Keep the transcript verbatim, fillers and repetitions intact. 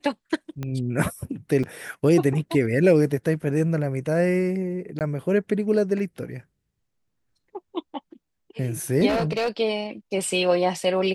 No, te- oye, tenéis que verla porque te estáis perdiendo la mitad de las mejores películas de la historia. ¿En Yo serio? creo que, que sí, voy a hacer un